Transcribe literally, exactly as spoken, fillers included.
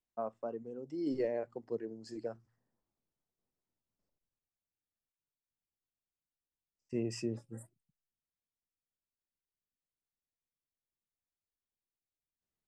a fare melodie e a comporre musica. Sì, sì, sì.